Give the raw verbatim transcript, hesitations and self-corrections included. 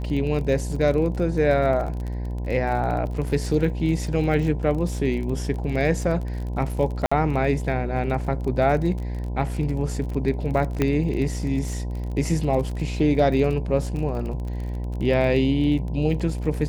que uma dessas garotas é a, é a professora que ensinou magia para você. E você começa a focar mais na, na, na faculdade, a fim de você poder combater esses, esses maus que chegariam no próximo ano. E aí muitos professores